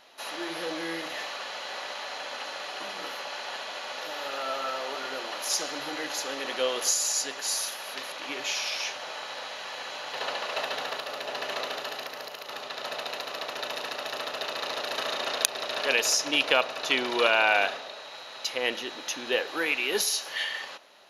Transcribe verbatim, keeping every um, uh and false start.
three hundred, uh, what did I want, seven hundred, so I'm going to go six fifty-ish. I'm going to sneak up to uh, tangent to that radius.